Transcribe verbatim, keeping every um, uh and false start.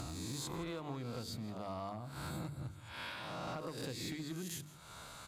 코리아 모임 같습니다. 하덕자 씨 집은